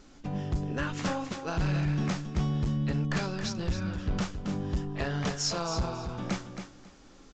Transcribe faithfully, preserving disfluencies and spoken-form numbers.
Not full of life and colors new, and it's all